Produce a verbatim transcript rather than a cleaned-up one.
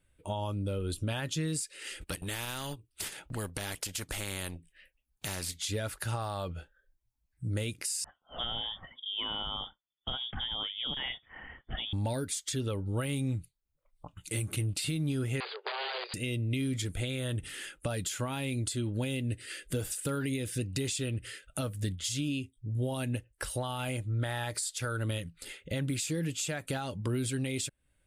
on those matches. But now we're back to Japan as Jeff Cobb makes march to the ring and continue his rise in New Japan by trying to win the thirtieth edition of the G one Climax tournament. And be sure to check out Bruiser Nation